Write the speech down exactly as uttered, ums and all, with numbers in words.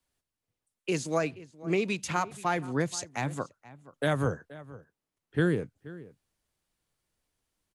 is like, is like maybe top maybe five top riffs five ever. Riffs ever. Ever. Ever. Period. Period.